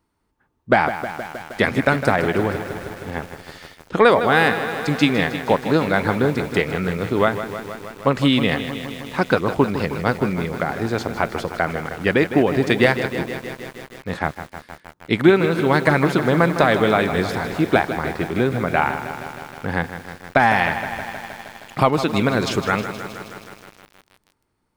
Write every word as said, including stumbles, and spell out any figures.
แบบอย่างที่ตั้งใจไว้ด้วยนะครับเขาก็เลยบอกว่าจริงๆเนี่ยกฎเรื่องของการทำเรื่องเจ๋งๆอันหนึ่งก็คือว่าบางทีเนี่ยถ้าเกิดว่าคุณเห็นว่าคุณมีโอกาสที่จะสัมผัสประสบการณ์ใหม่ๆอย่าได้กลัวที่จะแยกจากกลุ่มนะครับอีกเรื่องนึงก็คือว่าการรู้สึกไม่มั่นใจเวลาอยู่ในสถานที่แปลกใหม่ถือเป็นเรื่องธรรมดานะฮะแต่ความรู้สึกนี้มันอาจจะฉุดรั้ง